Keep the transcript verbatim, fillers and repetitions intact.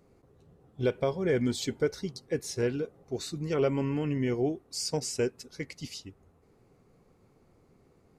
La parole est à Monsieur Patrick Hetzel, pour soutenir l'amendement numéro cent sept rectifié.